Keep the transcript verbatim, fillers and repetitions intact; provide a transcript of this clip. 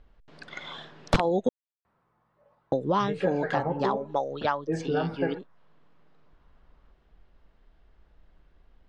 土瓜灣附近有無幼稚園？